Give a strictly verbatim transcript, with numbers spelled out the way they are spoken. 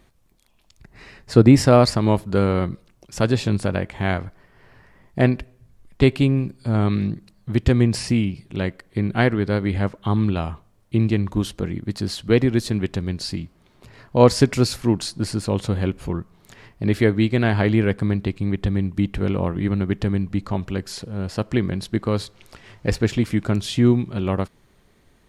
So these are some of the suggestions that I have. And taking um, vitamin C, like in Ayurveda, we have amla, Indian gooseberry, which is very rich in vitamin C. Or citrus fruits, this is also helpful. And if you're vegan, I highly recommend taking vitamin B twelve or even a vitamin B complex uh, supplements, because especially if you consume a lot of